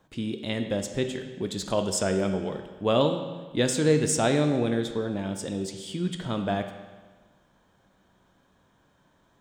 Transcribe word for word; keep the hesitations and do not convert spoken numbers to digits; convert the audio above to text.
and Best Pitcher, which is called the Cy Young Award. Well, yesterday the Cy Young winners were announced, and it was a huge comeback